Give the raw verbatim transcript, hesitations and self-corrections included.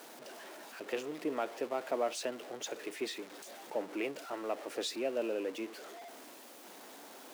Aquest últim acte va acabar sent un sacrifici, complint amb la profecia de l'elegit.